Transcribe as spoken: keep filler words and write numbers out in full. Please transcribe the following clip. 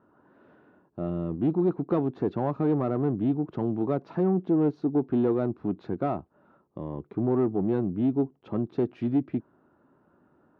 어, 미국의 국가부채, 정확하게 말하면 미국 정부가 차용증을 쓰고 빌려간 부채가 어, 규모를 보면 미국 전체 지디피